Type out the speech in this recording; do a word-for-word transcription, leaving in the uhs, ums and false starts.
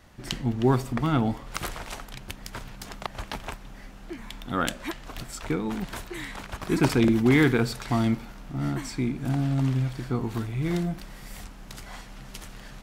worthwhile. Alright, let's go. This is a weird ass climb. Uh, let's see, um, we have to go over here.